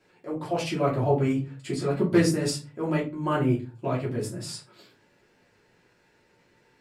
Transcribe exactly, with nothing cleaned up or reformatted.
It will cost you like a hobby, treat it like a business. It will make money like a business.